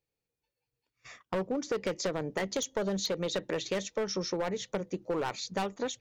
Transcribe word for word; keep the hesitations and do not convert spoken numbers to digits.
Alguns d'aquests avantatges poden ser més apreciats pels usuaris particulars; d'altres,